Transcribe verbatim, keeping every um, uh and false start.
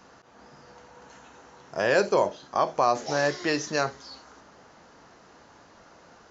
это опасная песня